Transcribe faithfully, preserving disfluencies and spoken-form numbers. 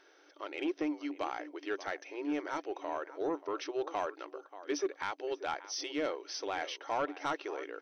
on anything you buy with your Titanium Apple Card or virtual card number. Visit apple dot co slash card calculator